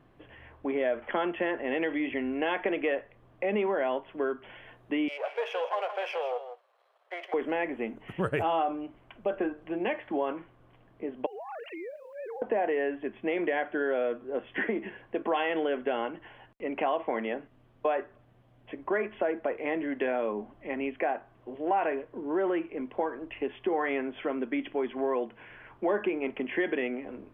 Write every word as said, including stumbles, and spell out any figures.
We have content and interviews you're not going to get anywhere else. We're the official, unofficial Beach Boys magazine. Right. Um, but the, the next one is what that is. It's named after a, a street that Brian lived on in California. But it's a great site by Andrew Doe, and he's got a lot of really important historians from the Beach Boys world working and contributing. And